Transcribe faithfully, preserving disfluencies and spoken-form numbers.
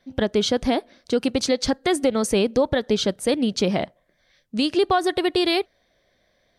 प्रतिशत है, जो कि पिछले छत्तीस दिनों से दो प्रतिशत से नीचे है। Weekly positivity rate